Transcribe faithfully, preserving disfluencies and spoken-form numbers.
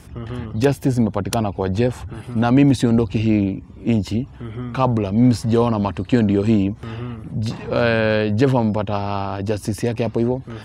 Mm-hmm. Justice imepatikana kwa Jeff. Mm-hmm. Na mimi siondoki hii inchi mm-hmm. kabla mimi sijaona matukio ndio hii. Mm-hmm. uh, Jeff amepata justice yake hapo hivyo. Mm-hmm.